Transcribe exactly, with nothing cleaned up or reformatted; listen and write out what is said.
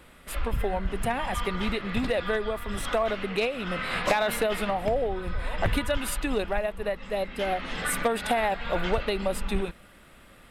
performed the task, and we didn't do that very well from the start of the game and got ourselves in a hole. And our kids understood right after that, that uh, first half of what they must do.